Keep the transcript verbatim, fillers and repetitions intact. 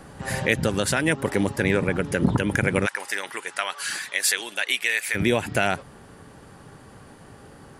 estos dos años, porque hemos tenido tenemos que recordar que hemos tenido un club que estaba en segunda y que descendió hasta